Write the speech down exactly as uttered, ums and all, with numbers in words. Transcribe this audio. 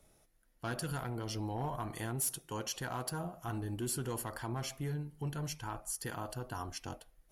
Weitere Engagement am Ernst-Deutsch-Theater, an den Düsseldorfer Kammerspielen und am Staatstheater Darmstadt.